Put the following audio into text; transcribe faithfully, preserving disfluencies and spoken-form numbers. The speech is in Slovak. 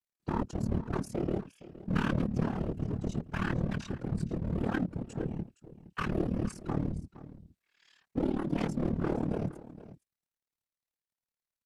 to sme prosili, nájdete aj vidíte, že pár naše proste len počuje, ale nespoň. My ľudia sme blúdec.